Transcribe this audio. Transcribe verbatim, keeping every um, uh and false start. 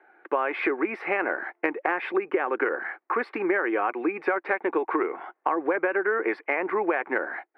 By Cherise Hanner and Ashley Gallagher. Christy Marriott leads our technical crew. Our web editor is Andrew Wagner.